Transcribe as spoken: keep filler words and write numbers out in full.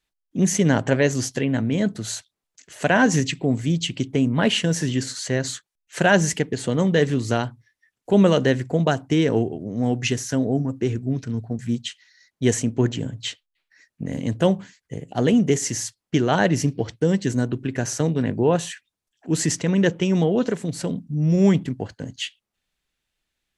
ensinar, através dos treinamentos, frases de convite que têm mais chances de sucesso, frases que a pessoa não deve usar, como ela deve combater uma objeção ou uma pergunta no convite, e assim por diante. Né? Então, é, além desses pilares importantes na duplicação do negócio, o sistema ainda tem uma outra função muito importante.